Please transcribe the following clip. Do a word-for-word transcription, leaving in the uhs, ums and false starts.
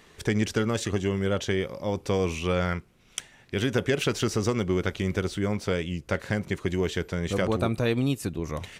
W tej nieczytelności chodziło mi raczej o to, że jeżeli te pierwsze trzy sezony były takie interesujące i tak chętnie wchodziło się w ten to świat... było tam tajemnicy dużo.